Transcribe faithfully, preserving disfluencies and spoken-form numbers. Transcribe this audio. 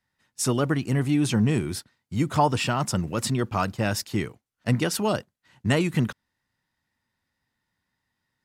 Celebrity interviews or news, you call the shots on what's in your podcast queue. And guess what? Now you can